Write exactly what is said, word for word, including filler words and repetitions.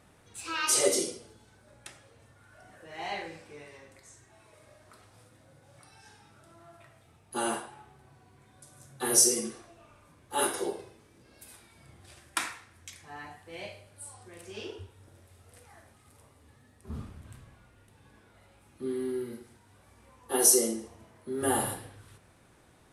Teddy. Very good. A, as in apple. Perfect. Ready? Mm, as in man.